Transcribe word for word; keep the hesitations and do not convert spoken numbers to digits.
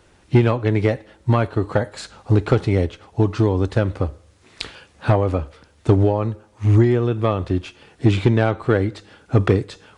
You're not going to get micro cracks on the cutting edge or draw the temper. However, the one real advantage is you can now create a bit